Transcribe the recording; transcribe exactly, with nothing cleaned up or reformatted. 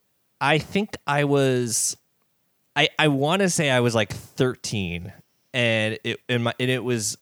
I think I was, I, I want to say I was like thirteen, and it and, my, and it was